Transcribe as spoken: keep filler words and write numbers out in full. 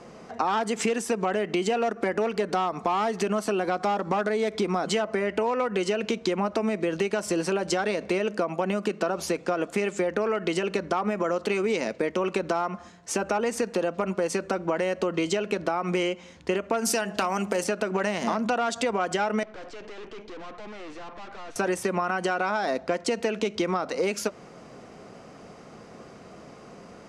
आज फिर से बढ़े डीजल और पेट्रोल के दाम। पाँच दिनों से लगातार बढ़ रही है कीमत। जी पेट्रोल और डीजल की कीमतों में वृद्धि का सिलसिला जारी है। तेल कंपनियों की तरफ से कल फिर पेट्रोल और डीजल के दाम में बढ़ोतरी हुई है। पेट्रोल के दाम सैंतालीस से तिरपन पैसे तक बढ़े तो डीजल के दाम भी तिरपन से अंठावन पैसे तक बढ़े हैं। अंतर्राष्ट्रीय बाजार में कच्चे तेल की कीमतों में इजाफा का असर इससे माना जा रहा है। कच्चे तेल की कीमत एक सौ